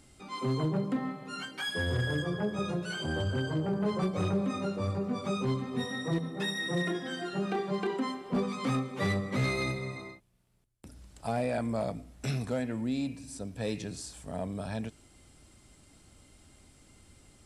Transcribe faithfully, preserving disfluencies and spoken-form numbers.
I am uh, going to read some pages from uh, Hendriksen.